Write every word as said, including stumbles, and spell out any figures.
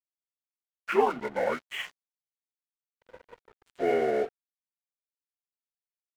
during the night, uh, for